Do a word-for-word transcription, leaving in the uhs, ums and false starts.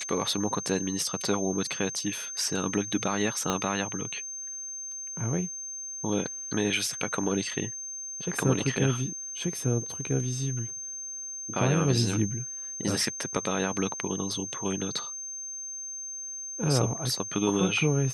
Tu peux avoir seulement quand t'es administrateur ou en mode créatif. C'est un bloc de barrière, c'est un barrière-bloc. Ah oui? Ouais, mais je sais pas comment l'écrire. Je sais que c'est Comment un truc l'écrire. invi... Je sais que c'est un truc invisible. Barrière Barrière invisible. invisible. Ils Ah. acceptaient pas barrière-bloc pour une raison ou pour une autre. C'est un, Alors, à c'est un peu quoi dommage. correspond